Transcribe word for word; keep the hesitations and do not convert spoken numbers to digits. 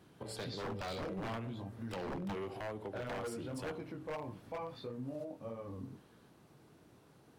食路大浪灣道對開嗰個巴士站。J'aimerais que tu parles pas seulement